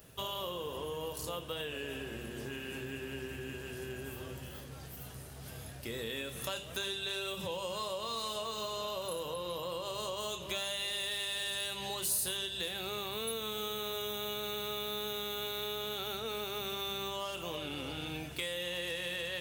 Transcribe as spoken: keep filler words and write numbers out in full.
खबर के कत्ल हो गए मुस्लिम और उनके